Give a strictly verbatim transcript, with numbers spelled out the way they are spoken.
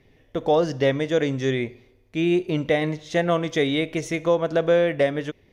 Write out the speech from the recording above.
to cause damage और injury, कि intention होनी चाहिए किसी को मतलब डैमेज